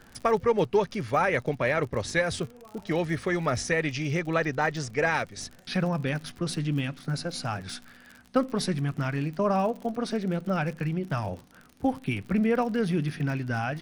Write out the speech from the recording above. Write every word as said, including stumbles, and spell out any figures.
Para o promotor que vai acompanhar o processo, o que houve foi uma série de irregularidades graves. Serão abertos procedimentos necessários, tanto procedimento na área eleitoral como procedimento na área criminal. Por quê? Primeiro, ao desvio de finalidade,